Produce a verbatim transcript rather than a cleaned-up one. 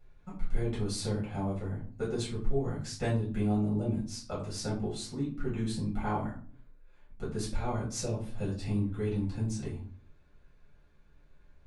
I'm prepared to assert, however, that this rapport extended beyond the limits of the simple sleep-producing power, but this power itself had attained great intensity.